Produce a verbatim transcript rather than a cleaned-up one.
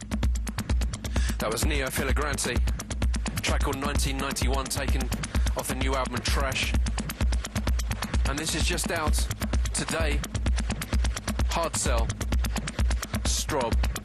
That was Neo Filigranti, track called nineteen ninety-one, taken off the new album Trash. And this is just out today. Hard Sell, Strob.